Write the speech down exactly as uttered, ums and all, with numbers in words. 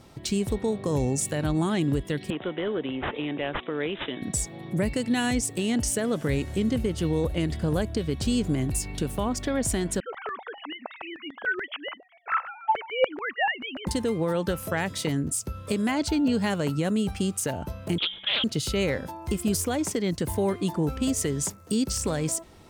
achievable goals that align with their capabilities and aspirations. Recognize and celebrate individual and collective achievements to foster a sense of to the world of fractions. Imagine you have a yummy pizza and to share. If you slice it into four equal pieces, each slice